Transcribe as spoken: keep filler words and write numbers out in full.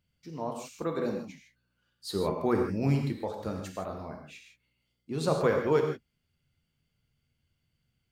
de nossos programas. Seu apoio é muito importante para nós. E os apoiadores